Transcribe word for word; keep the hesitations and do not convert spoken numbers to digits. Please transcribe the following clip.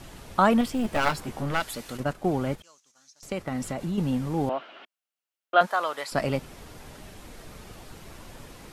Aina siitä asti, kun lapset olivat kuulleet joutuvansa setänsä Jimin luo, taloudessa elettiin